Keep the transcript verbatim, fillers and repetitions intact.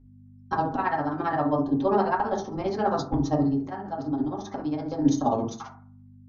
El pare, la mare o el tutor legal assumeix la responsabilitat dels menors que viatgen sols.